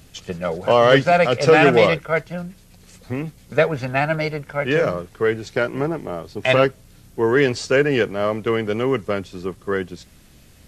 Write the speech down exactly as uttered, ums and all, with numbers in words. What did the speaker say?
To know. All right, was that a, an animated cartoon? Hmm? That was an animated cartoon? Yeah, Courageous Cat and Minute Mouse. In and fact, we're reinstating it now. I'm doing the new adventures of Courageous